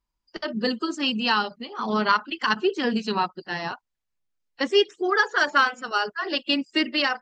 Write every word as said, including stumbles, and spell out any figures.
Sir बिल्कुल सही दिया आपने, और आपने काफी जल्दी जवाब बताया। वैसे ये थोड़ा सा आसान सवाल था, लेकिन फिर भी आप